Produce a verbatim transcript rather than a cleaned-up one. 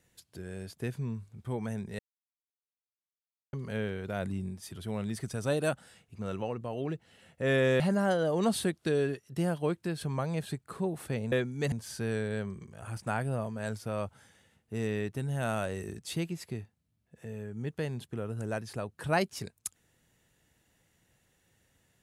Steffen på, men ja, øh, der er lige en situation, han lige skal tage sig af der. Ikke noget alvorligt, bare roligt. Øh, han havde undersøgt øh, det her rygte, som mange F C K-fan, øh, mens øh, har snakket om, altså øh, den her øh, tjekkiske øh, midtbanespiller, der hedder Ladislav Krejčil.